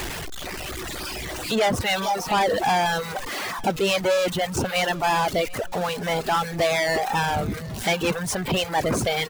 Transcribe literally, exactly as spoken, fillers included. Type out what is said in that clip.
Yes, ma'am. We'll apply um, a bandage and some antibiotic ointment on there, um, and gave him some pain medicine.